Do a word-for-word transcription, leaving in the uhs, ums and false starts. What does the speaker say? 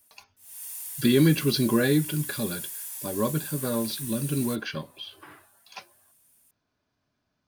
The image was engraved and coloured by Robert Havell's London workshops.